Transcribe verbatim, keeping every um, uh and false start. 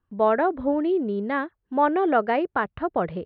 ବଡ଼ ଭଉଣୀ ନୀନା ମନ ଲଗାଇ ପାଠ ପଢ଼େ ।